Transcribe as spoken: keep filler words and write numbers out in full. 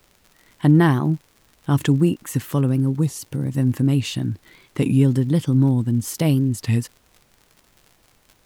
And now, after weeks of following a whisper of information that yielded little more than stains to his